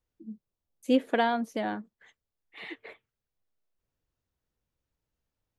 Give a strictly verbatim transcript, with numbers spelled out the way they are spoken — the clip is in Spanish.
Sí, Francia.